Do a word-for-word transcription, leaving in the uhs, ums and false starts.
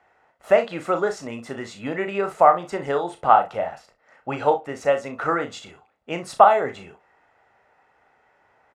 Thank you for listening to this Unity of Farmington Hills podcast. We hope this has encouraged you, inspired you,